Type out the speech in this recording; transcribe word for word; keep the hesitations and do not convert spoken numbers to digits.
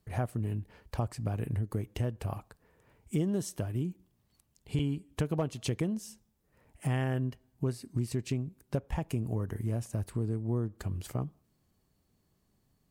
Heffernan talks about it in her great TED Talk. In the study, he took a bunch of chickens and was researching the pecking order. Yes, that's where the word comes from.